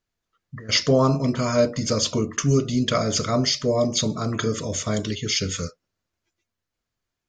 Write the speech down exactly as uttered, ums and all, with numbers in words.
Der Sporn unterhalb dieser Skulptur diente als Rammsporn zum Angriff auf feindliche Schiffe.